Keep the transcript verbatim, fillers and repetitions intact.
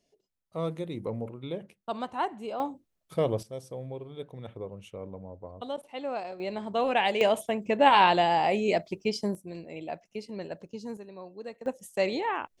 اه قريب امر لك. طب ما تعدي اه. خلص هسه امر لك ونحضر ان شاء الله مع بعض. خلاص حلوة قوي، انا هدور عليه اصلا كده على اي ابلكيشنز من الابلكيشن من الابلكيشنز اللي موجودة كده في السريع.